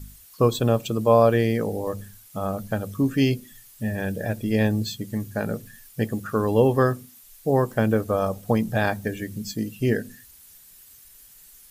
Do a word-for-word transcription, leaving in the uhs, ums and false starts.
close enough to the body or uh, kind of poofy, and at the ends you can kind of make them curl over or kind of uh, point back, as you can see here.